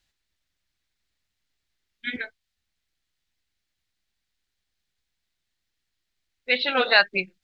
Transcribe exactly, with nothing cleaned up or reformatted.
Facial हो जाती है।